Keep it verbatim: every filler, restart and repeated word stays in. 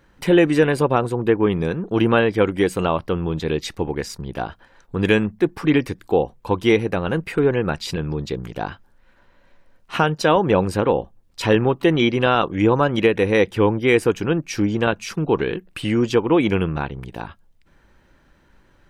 텔레비전에서 방송되고 있는 우리말 겨루기에서 나왔던 문제를 짚어보겠습니다. 오늘은 뜻풀이를 듣고 거기에 해당하는 표현을 맞히는 문제입니다. 한자어 명사로 잘못된 일이나 위험한 일에 대해 경계에서 주는 주의나 충고를 비유적으로 이루는 말입니다.